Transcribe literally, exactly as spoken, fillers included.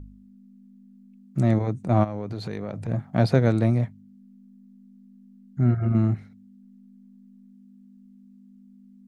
नहीं वो, हाँ वो तो सही बात है, ऐसा कर लेंगे। हम्म।